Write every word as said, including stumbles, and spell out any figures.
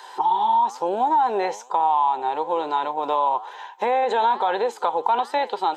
ああ、そうなんですか。なるほどなるほど。へえ、じゃあなんかあれですか、他の生徒さん